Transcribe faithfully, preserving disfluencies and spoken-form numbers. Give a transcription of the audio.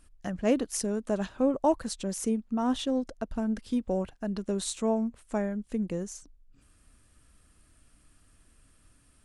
and played it so that a whole orchestra seemed marshalled upon the keyboard under those strong, firm fingers.